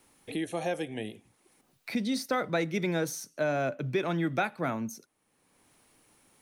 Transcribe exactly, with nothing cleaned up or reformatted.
Thank you for having me. Could you start by giving us uh, a bit on your background?